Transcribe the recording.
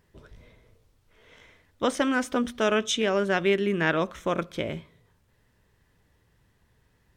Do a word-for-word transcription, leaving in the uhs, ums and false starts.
V osemnástom storočí ale zaviedli na Roqueforte.